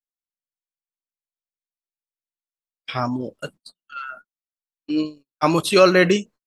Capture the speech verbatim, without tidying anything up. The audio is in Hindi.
खामो हम्म, खामोशी ऑलरेडी